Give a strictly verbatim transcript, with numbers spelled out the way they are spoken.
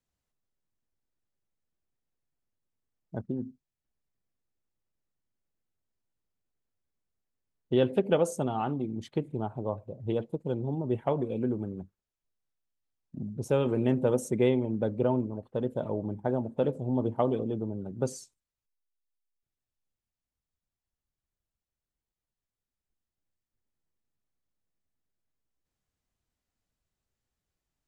اكيد. هي الفكره، بس انا عندي مشكلتي مع حاجه واحده، هي الفكره ان هم بيحاولوا يقللوا منك بسبب ان انت بس جاي من باك جراوند مختلفه او من حاجه مختلفه، هم بيحاولوا يقللوا منك بس.